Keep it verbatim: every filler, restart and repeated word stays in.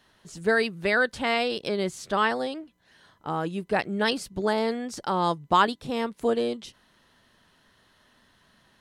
It's very verite in its styling. Uh, you've got nice blends of body cam footage.